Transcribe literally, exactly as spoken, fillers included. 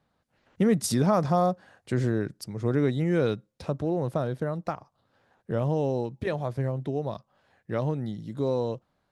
因为吉他它就是怎么说，这个音乐它波动的范围非常大，然后变化非常多嘛，然后你一个